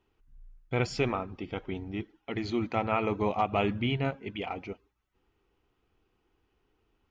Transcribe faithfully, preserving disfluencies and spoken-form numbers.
Per semantica, quindi, risulta analogo a Balbina e Biagio.